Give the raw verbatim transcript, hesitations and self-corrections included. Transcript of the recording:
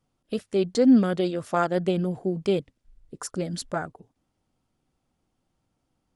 "If they didn't murder your father, they know who did," exclaimed Spargo.